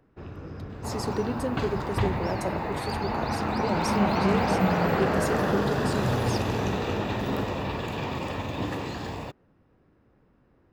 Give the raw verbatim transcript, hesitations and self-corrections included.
Si s'utilitzen productes vinculats a recursos locals i creant sinergies, vint-i-cinc punts addicionals.